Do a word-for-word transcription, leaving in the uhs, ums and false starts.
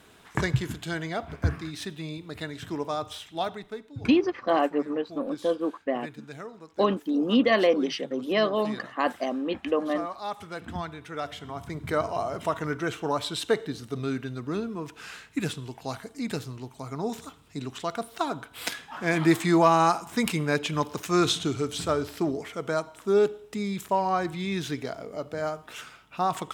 Thank you for turning up at the Sydney Mechanics School of Arts Library, people. Diese Frage müssen untersucht werden. Und die niederländische Regierung hat Ermittlungen. So after that kind introduction, I think uh, if I can address what I suspect is the mood in the room of he doesn't look like a, he doesn't look like an author. He looks like a thug. And if you are thinking that, you're not the first to have so thought. About thirty-five years ago, about half a